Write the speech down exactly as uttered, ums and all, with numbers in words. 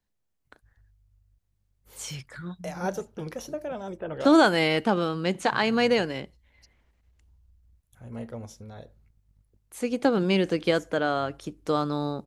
時間。いやー、ちょっと昔だからな、みたいなのがそうだね。多分めっちゃ曖昧だよね。曖昧かもしれない。次多分見るときあったら、きっとあの、